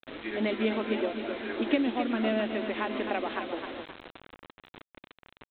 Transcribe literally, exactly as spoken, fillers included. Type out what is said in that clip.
en el viejo que yo. Y qué mejor manera de festejar que trabajando.